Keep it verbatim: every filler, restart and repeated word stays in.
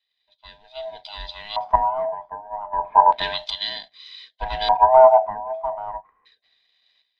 Te mentiré, porque no...